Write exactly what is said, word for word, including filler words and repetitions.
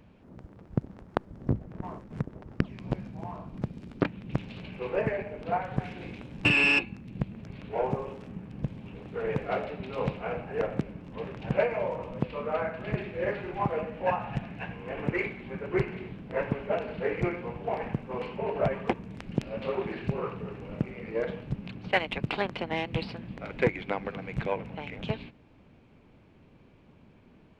So there's the black machine. Well, I didn't know. I, yeah. Well, so that I'm ready for every one of the plots. And the beat with the breathing. That's what done. They do it before. So it's full right. That's what it works. Yes. Senator Clinton Anderson. I'll take his number and let me call him. Thank okay. you.